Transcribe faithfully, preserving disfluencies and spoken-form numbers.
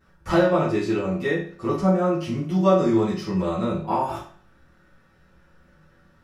타협안을 제시를 한 게 그렇다면 김두관 의원이 출마하는 아